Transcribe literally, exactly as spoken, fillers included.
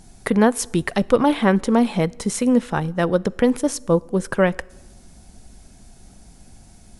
Could not speak, I put my hand to my head to signify that what the princess spoke was correct.